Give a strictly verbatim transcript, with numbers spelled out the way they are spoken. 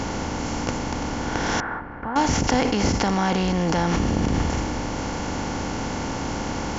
паста из тамаринда